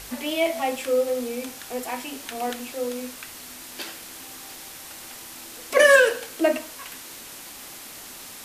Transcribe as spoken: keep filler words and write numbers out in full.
Beat it by trolling you, and it's actually hard to troll you. Like,